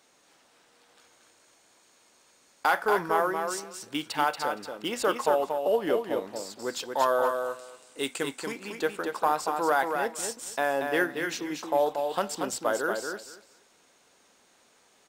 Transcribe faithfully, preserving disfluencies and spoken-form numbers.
Akromyres vittatum. These are called oleopomes, which are a completely different class of arachnids, and they're usually called huntsman spiders.